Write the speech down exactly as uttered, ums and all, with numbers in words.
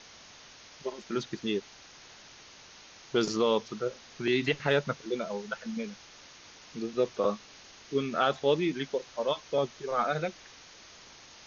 باخد فلوس كتير. بالظبط، ده دي, دي حياتنا كلنا او ده حلمنا. بالظبط اه. تكون قاعد فاضي ليك وقت فراغ تقعد فيه مع اهلك.